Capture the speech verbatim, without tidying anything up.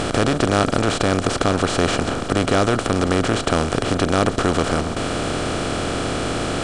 Teddy did not understand this conversation, but he gathered from the Major's tone that he did not approve of him.